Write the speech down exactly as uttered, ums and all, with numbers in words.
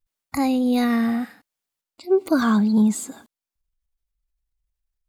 哎呀，真不好意思。